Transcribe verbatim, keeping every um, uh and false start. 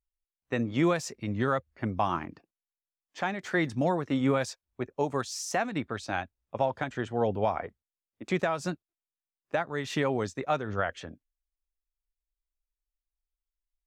than the U S and Europe combined. China trades more with the U S with over seventy percent of all countries worldwide. In two thousand, that ratio was the other direction.